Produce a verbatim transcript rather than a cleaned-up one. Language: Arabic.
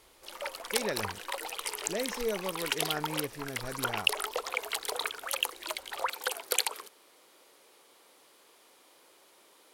قيل له: ليس يضر الإمامية في مذهبها